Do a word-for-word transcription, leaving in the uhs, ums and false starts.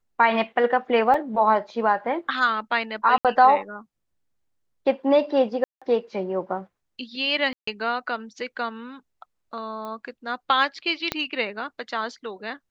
Pineapple का flavour, बहुत अच्छी बात है। हाँ, पाइनएप्पल आप ठीक बताओ, रहेगा। कितने केजी का केक चाहिए होगा? ये रहेगा कम से कम, आ, कितना, पाँच केजी ठीक रहेगा, पचास लोग हैं।